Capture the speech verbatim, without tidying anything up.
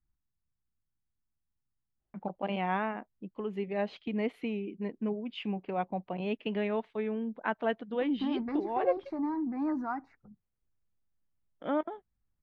acompanhar. Inclusive, acho que nesse, ne- no último que eu acompanhei, quem ganhou foi um atleta do Sim, bem Egito. Olha que. diferente, né? Bem exótico. Hã?